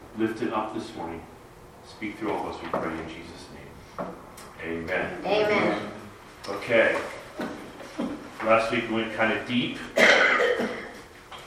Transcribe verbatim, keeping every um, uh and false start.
lifted up this morning. Speak through all of us, we pray in Jesus' name. Amen. Amen. Okay. Last week we went kind of deep.